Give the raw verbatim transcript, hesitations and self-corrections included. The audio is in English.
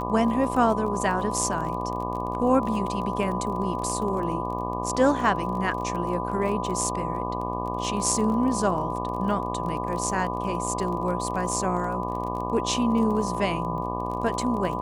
When her father was out of sight, poor Beauty began to weep sorely. Still having naturally a courageous spirit, she soon resolved not to make her sad case still worse by sorrow, which she knew was vain, but to wait